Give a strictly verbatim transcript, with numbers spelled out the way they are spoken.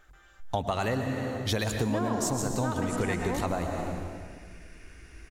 En parallèle, j'alerte moi-même sans attendre mes collègues de travail.